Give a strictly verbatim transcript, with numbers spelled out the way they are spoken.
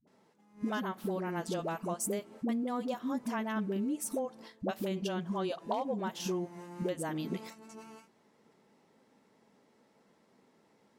من هم فوراً از جا برخاسته و ناگهان تنم به میز خورد و فنجان‌های آب و مشروب به زمین ریخت.